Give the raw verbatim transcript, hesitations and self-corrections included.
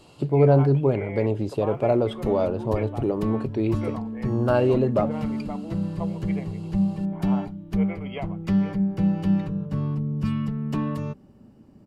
Equipo grande es bueno, beneficiario para los jugadores jóvenes, por lo mismo que tú dijiste. Nadie les va.